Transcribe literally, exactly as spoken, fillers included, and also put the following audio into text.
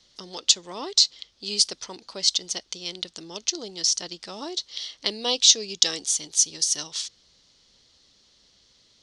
on what to write, use the prompt questions at the end of the module in your study guide, and make sure you don't censor yourself.